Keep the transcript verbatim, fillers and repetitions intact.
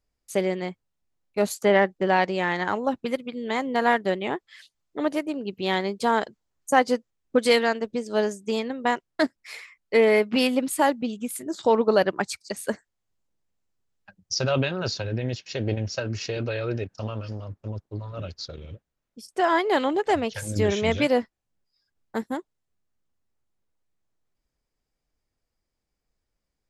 Seleni gösterdiler yani. Allah bilir bilmeyen neler dönüyor. Ama dediğim gibi yani ca- sadece koca evrende biz varız diyenin ben e, bilimsel bilgisini sorgularım açıkçası. Mesela benim de söylediğim hiçbir şey bilimsel bir şeye dayalı değil. Tamamen mantığımı kullanarak söylüyorum. İşte aynen onu Yani demek kendi istiyorum ya düşünce. biri. Aha.